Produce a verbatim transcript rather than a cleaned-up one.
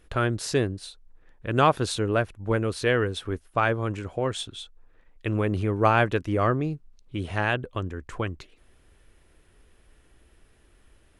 time since, an officer left Buenos Aires with five hundred horses, and when he arrived at the army, he had under twenty.